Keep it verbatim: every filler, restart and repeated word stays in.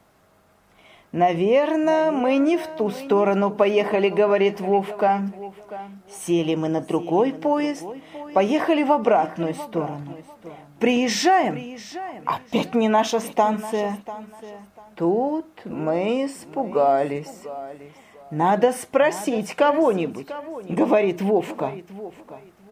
«Наверное, мы не в ту сторону поехали», — говорит Вовка. Сели мы на другой поезд, поехали в обратную сторону. Приезжаем, опять не наша станция. Тут мы испугались. «Надо спросить кого-нибудь», — говорит Вовка.